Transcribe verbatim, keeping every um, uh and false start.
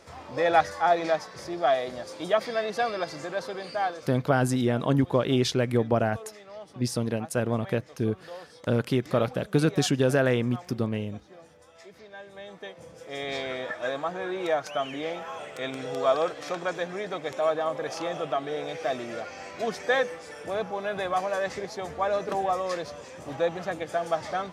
de las Águilas Cibaeñas. Y ya finalizando las historias orientales. Kvázi ilyen anyuka és legjobb barát viszonyrendszer van a kettő, két karakter között, és ugye az elején mit tudom én. Además de Díaz, también el jugador Sócrates Brito, que estaba llamando trescientos también en esta liga. Usted puede poner debajo de la descripción cuáles otros jugadores usted piensa que están bastante